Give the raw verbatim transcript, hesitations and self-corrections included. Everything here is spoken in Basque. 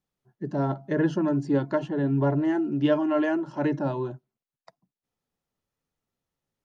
eta erresonantzia kaxaren barnean diagonalean jarrita daude.